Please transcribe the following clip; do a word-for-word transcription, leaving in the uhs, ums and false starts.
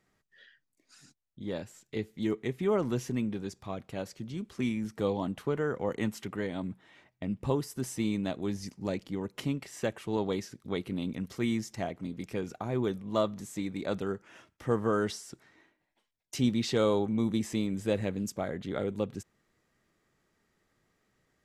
Yes. If you if you are listening to this podcast, could you please go on Twitter or Instagram and post the scene that was like your kink sexual awakening, and please tag me, because I would love to see the other perverse T V show movie scenes that have inspired you. I would love to